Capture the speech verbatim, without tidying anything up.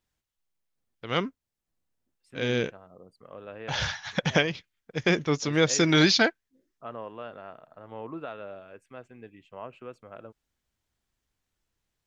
تمام. سن آه، الريشه بسمع، ولا هي اسمها؟ أيوة. انت بتسميها اسمها ايه سن سن؟ الريشه؟ انا والله انا انا مولود على اسمها سن الريشه، ما اعرفش بقى اسمها قلم.